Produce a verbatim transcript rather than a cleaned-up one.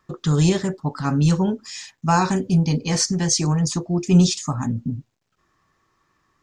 strukturierte Programmierung waren in den ersten Versionen so gut wie nicht vorhanden.